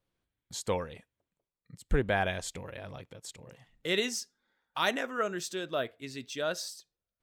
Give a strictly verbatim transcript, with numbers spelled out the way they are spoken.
story. It's a pretty badass story. I like that story. It is. I never understood, like, is it just